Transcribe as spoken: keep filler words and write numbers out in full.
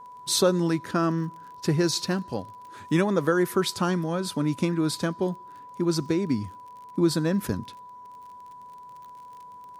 suddenly come to his temple. You know when the very first time was when he came to his temple? He was a baby. He was an infant.